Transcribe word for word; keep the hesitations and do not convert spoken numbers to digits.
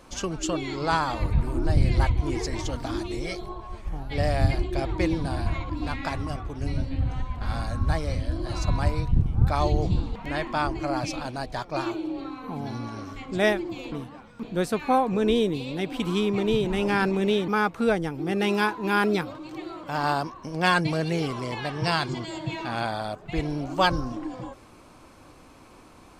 ชุมชนลาวอยู่ในรัฐมินเนโซตานี้และก็เป็นนักการเมืองผู้หนึ่งในสมัยเก่าในปางพระราชอาณาจักรลาวและโดยเฉพาะมื้อนี้นี่ในพิธีมื้อนี้ในงานมื้อนี้มาเพื่อหยังแม่นในงานหยังงานมื้อนี้นี่เป็นงานเป็นวัน